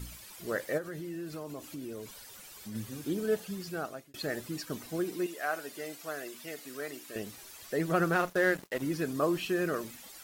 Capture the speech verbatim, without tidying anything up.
wherever he is on the field, mm-hmm. even if he's not, like you're saying, if he's completely out of the game plan and he can't do anything, they run him out there and he's in motion or